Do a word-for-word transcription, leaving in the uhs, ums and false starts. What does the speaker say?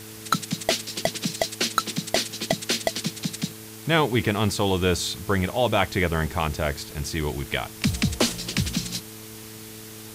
Now we can unsolo this, bring it all back together in context, and see what we've got.